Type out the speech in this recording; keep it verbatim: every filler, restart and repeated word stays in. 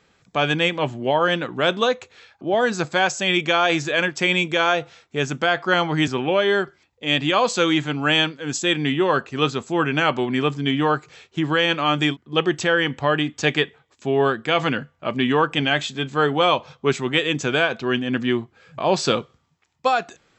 by the name of Warren Redlich. Warren's a fascinating guy. He's an entertaining guy. He has a background where he's a lawyer, and he also even ran in the state of New York. He lives in Florida now, but when he lived in New York, he ran on the Libertarian Party ticket for governor of New York and actually did very well, which we'll get into that during the interview also. But